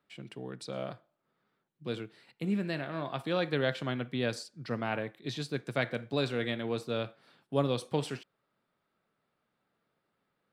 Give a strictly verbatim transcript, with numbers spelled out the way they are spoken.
towards uh, Blizzard. And even then, I don't know. I feel like the reaction might not be as dramatic. It's just like the fact that Blizzard, again, it was the one of those posters.